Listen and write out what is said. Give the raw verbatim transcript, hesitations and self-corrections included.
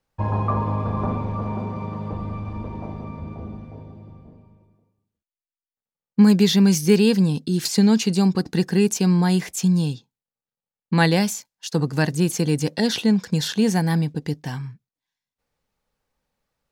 Мы бежим из деревни и всю ночь идем под прикрытием моих теней, молясь, чтобы гвардейцы леди Эшлинг не шли за нами по пятам.